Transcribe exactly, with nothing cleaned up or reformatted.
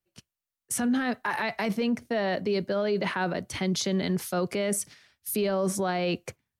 sometimes I, I think the the ability to have attention and focus feels like